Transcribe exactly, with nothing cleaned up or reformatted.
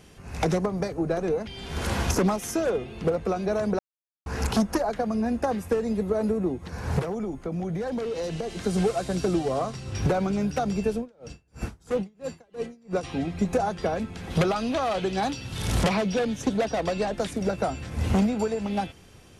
Ancaman beg udara. Semasa pelanggaran berlaku, kita akan menghentam steering kenderaan dulu. Dahulu, kemudian baru airbag tersebut akan keluar dan menghentam kita semula. So, bila keadaan ini berlaku, kita akan melanggar dengan bahagian seat belakang, bahagian atas seat belakang. Ini boleh mengakibatkan